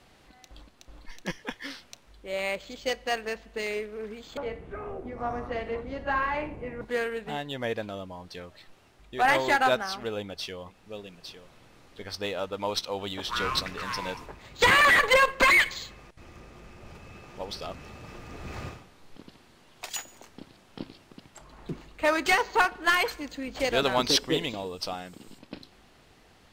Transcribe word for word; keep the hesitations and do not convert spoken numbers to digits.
Yeah, she said that yesterday. He said, your mama said, if you die, it will be really... And you made another mom joke. You but know, I shut up that's now. really mature. Really mature. Because they are the most overused jokes on the internet. Shut up, you bitch! What was that? Can we just talk nicely to each other? You're the now? one screaming all the time.